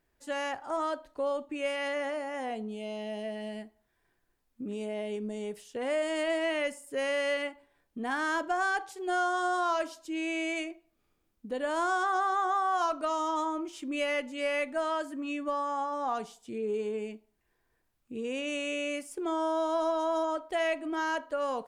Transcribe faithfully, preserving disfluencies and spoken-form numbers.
że odkupienie. Miejmy wszyscy na baczności, drogą śmierć Jego z miłości. I smutek ma tu